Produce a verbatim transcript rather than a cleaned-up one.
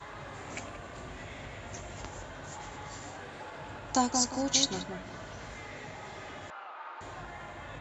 Так скучно.